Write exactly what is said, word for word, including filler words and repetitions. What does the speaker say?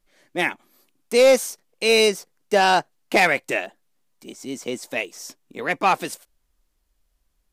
Now, this is the character. This is his face. You rip off his